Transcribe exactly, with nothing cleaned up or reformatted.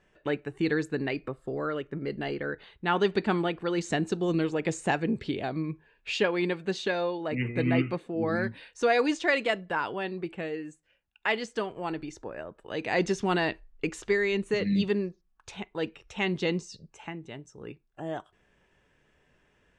like the theaters the night before, like the midnight, or now they've become like really sensible and there's like a seven p.m. showing of the show like mm-hmm. the night before. Mm-hmm. So I always try to get that one because I just don't want to be spoiled. Like I just want to experience it mm-hmm. even ta- like tangent tangentially. Ugh.